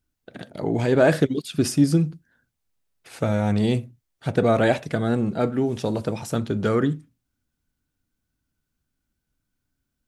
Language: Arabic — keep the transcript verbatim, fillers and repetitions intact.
وهيبقى اخر ماتش في السيزون، فيعني ايه، هتبقى ريحت كمان قبله، وان شاء الله تبقى حسمت الدوري.